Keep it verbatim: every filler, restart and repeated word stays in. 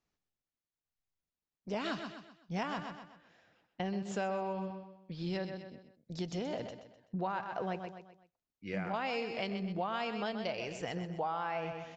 Yeah, yeah. And so you you did. Why like Yeah. why and why Mondays and why